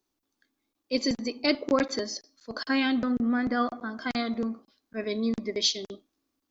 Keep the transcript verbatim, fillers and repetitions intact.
It is the headquarters for Kayandong Mandal and Kayandong Revenue Division.